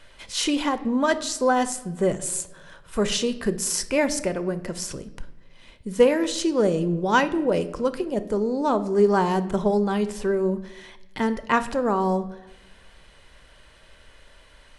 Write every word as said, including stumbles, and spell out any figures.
She had much less this, for she could scarce get a wink of sleep. There she lay wide awake, looking at the lovely lad the whole night through, and after all,